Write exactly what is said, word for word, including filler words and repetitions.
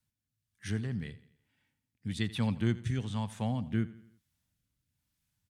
Je l'aimais. Nous étions deux purs enfants, deux